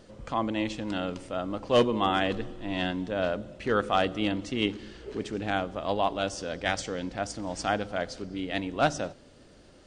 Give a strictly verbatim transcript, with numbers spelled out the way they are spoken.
combination of uh, meclobamide and uh, purified D M T, which would have a lot less uh, gastrointestinal side effects, would be any less effective.